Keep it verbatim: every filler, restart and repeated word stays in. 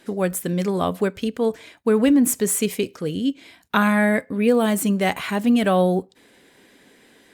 towards the middle of, where people, where women specifically are realizing that having it all